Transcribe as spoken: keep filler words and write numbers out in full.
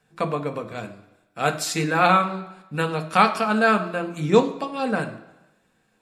kabagabagan, at silang nangakakaalam ng iyong pangalan